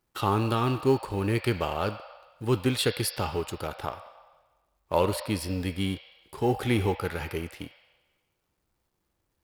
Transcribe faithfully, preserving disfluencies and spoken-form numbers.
خاندان کو کھونے کے بعد وہ دل شکستہ ہو چکا تھا اور اس کی زندگی کھوکھلی ہو کر رہ گئی تھی۔